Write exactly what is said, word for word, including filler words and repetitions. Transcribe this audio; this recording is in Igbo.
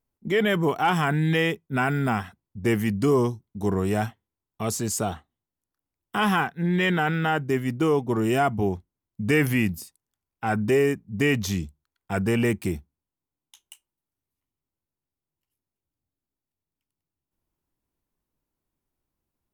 Gịnị bụ aha nne na nna Davido gụrụ ya? Ọsịsa. Aha nne na nna Davido gụrụ ya bụ David Adedeji Adeleke.